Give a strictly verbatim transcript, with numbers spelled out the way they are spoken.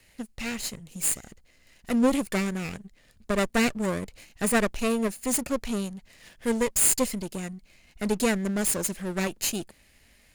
of passion," he said, and would have gone on, but at that word, as at a pang of physical pain, her lips stiffened again, and again the muscles of her right cheek